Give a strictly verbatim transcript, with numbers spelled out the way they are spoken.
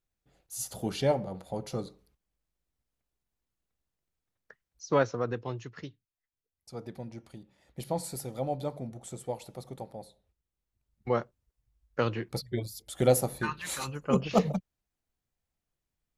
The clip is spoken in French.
Si c'est trop cher, bah, on prend autre chose. Ouais, ça va dépendre du prix. Ça va dépendre du prix. Mais je pense que ce serait vraiment bien qu'on book ce soir. Je sais pas ce que t'en penses. Ouais, perdu. Parce que, parce que là, ça fait. Perdu, perdu, perdu.